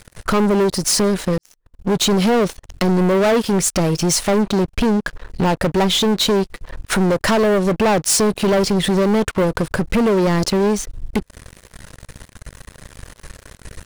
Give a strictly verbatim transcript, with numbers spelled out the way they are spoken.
convoluted surface, which in health and in the waking state is faintly pink, like a blushing cheek, from the color of the blood circulating through the network of capillary arteries,